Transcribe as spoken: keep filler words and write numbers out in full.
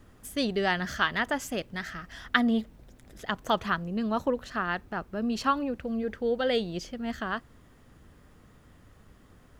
สี่เดือนนะคะน่าจะเสร็จนะคะอันนี้สอบถามนิดนึงว่าคุณลูกชาร์ตแบบว่ามีช่อง YouTube YouTube อะไรอย่างงี้ใช่ไหมคะ